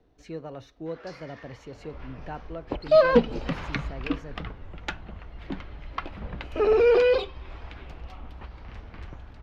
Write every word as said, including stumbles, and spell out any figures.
de les quotes de depreciació comptable que tindria si s'hagués